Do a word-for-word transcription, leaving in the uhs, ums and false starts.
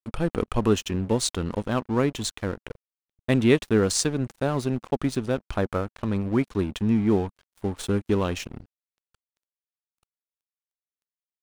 a paper published in Boston of outrageous character, and yet there are seven thousand copies of that paper coming weekly to New York for circulation.